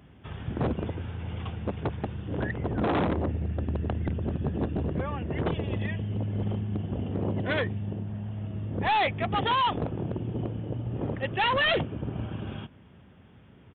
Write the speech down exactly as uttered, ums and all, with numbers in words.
Hey, ¿qué pasó? ¿Está, güey?